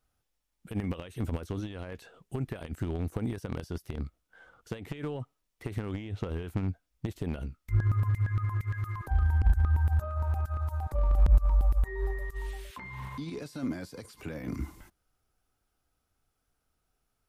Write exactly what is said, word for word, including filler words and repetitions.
in dem Bereich Informationssicherheit und der Einführung von I S M S-Systemen. Sein Credo: Technologie soll helfen, nicht hindern. I S M S Explain.